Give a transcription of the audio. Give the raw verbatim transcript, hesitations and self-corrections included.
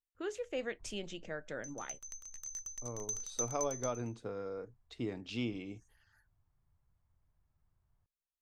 Who's your favorite T N G character and why? Oh, so how I got into T N G